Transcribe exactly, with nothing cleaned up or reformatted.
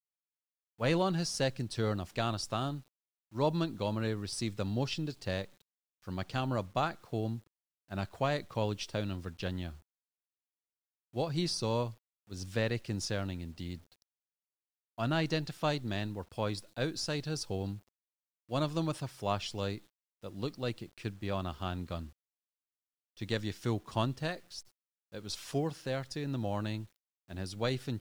While on his second tour in Afghanistan, Rob Montgomery received a motion detect from a camera back home in a quiet college town in Virginia. What he saw was very concerning indeed. Unidentified men were poised outside his home, one of them with a flashlight that looked like it could be on a handgun. To give you full context, it was four thirty in the morning and his wife and